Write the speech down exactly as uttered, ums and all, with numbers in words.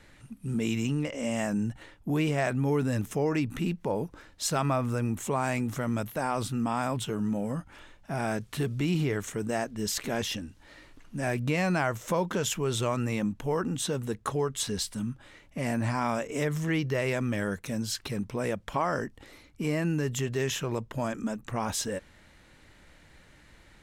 meeting, and we had more than forty people, some of them flying from a thousand miles or more, uh, to be here for that discussion. Now, again, our focus was on the importance of the court system and how everyday Americans can play a part in the judicial appointment process.